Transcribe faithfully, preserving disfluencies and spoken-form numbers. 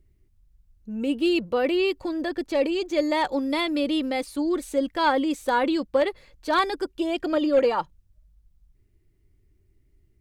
मिगी बड़ी खुंधक चढ़ी जेल्लै उ'न्नै मेरी मैसूर सिल्का आह्‌ली साड़ी उप्पर चानक केक मली ओड़ेआ।